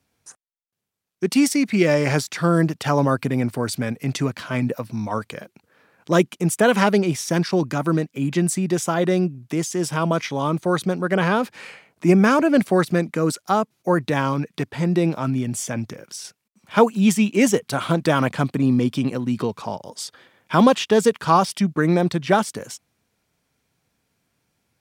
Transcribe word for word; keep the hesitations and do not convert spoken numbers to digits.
The T C P A has turned telemarketing enforcement into a kind of market. Like, instead of having a central government agency deciding this is how much law enforcement we're going to have, the amount of enforcement goes up or down depending on the incentives. How easy is it to hunt down a company making illegal calls? How much does it cost to bring them to justice?